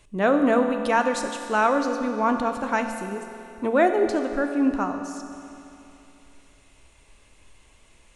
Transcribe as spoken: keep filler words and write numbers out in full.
No, no, we gather such flowers as we want off the high seas, and wear them till the perfume palls.